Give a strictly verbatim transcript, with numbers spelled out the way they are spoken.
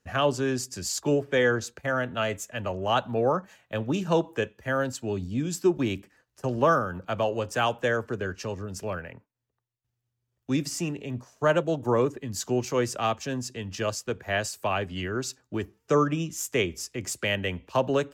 houses to school fairs, parent nights, and a lot more. And we hope that parents will use the week to learn about what's out there for their children's learning. We've seen incredible growth in school choice options in just the past five years, with thirty states expanding public